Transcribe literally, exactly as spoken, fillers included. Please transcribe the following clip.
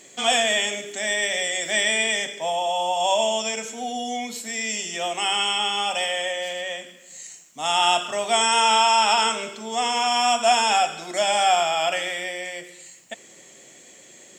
De poder funzionare, ma progantua da durare.